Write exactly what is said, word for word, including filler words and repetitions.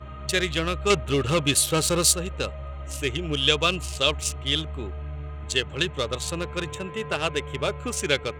କର୍ମଚାରୀ ଜଣକ ଦୃଢ଼ ବିଶ୍ୱାସର ସହିତ ସେହି ମୂଲ୍ୟବାନ ସଫ୍ଟ ସ୍କିଲ୍‌କୁ ଯେଭଳି ପ୍ରଦର୍ଶନ କରିଛନ୍ତି ତାହା ଦେଖିବା ଖୁସିର କଥା।